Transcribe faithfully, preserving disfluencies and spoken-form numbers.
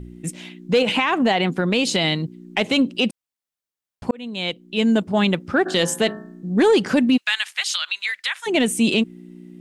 They have that information. I think it's putting it in the point of purchase that really could be beneficial. I mean, you're definitely going to see